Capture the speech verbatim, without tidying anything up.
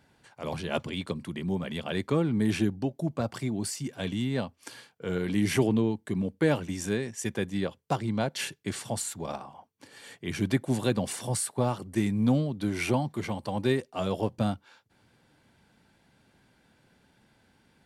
Alors j'ai appris, comme tous les mômes, à lire à l'école, mais j'ai beaucoup appris aussi à lire euh, les journaux que mon père lisait, c'est-à-dire Paris Match et François. Et je découvrais dans François des noms de gens que j'entendais à Europe un.